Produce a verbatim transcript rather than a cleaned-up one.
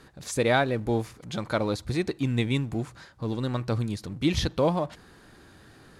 в серіалі був Джанкарло Еспозіто, і не він був головним антагоністом. Більше того,